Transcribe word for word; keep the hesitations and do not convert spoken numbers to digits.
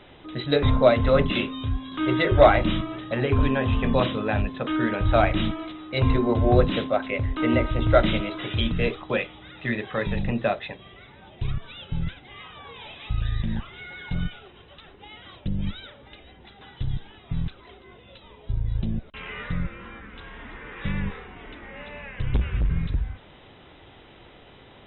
This looks quite dodgy. Is it right? A liquid nitrogen bottle and the top screwed on tight into a water bucket. The next instruction is to keep it quick through the process conduction.